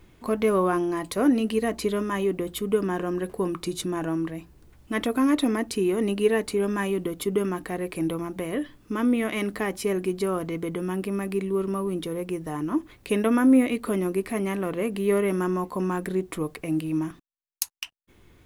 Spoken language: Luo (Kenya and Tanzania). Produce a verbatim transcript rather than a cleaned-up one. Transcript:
Kodewo wang' ng'ato nigi ratiro mar yudo chudo maromre kuom tich maromre. Ng'ato ka ng'ato matiyo nigi ratiro mar yudo chudo makare kendo maber, mamiyo en kaachiel gi joode bedo mangima gi luor mowinjore gi dhano, kendo mamiyo ikonyogi kanyalore gi yore mamoko mag ritruok e ngima.